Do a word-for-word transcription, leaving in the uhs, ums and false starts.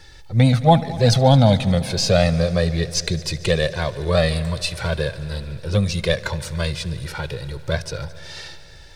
I mean, if one, there's one argument for saying that maybe it's good to get it out of the way, and once you've had it, and then as long as you get confirmation that you've had it and you're better,